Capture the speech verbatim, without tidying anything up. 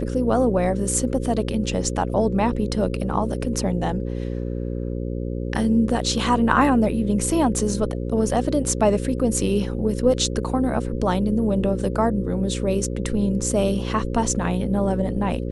perfectly well aware of the sympathetic interest that old Mappy took in all that concerned them, and that she had an eye on their evening seances was evidenced by the frequency with which the corner of her blind in the window of the garden room was raised between, say, half past nine and eleven at night.